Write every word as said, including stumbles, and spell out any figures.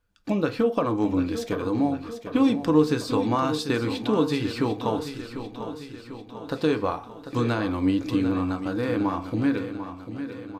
今度は評価の部分ですけれども、良いプロセスを回している人をぜひ評価をする。例えば部内のミーティングの中でまあ褒める。